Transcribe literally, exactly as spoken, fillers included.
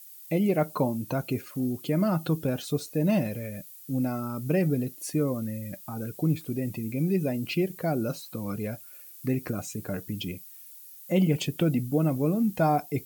Egli racconta che fu chiamato per sostenere una breve lezione ad alcuni studenti di game design circa la storia del Classic R P G. Egli accettò di buona volontà e